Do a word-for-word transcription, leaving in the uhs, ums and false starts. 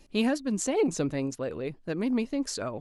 He has been saying some things lately that made me think so.